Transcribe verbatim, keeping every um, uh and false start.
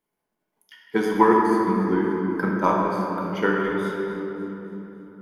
His works include cantatas, concertos.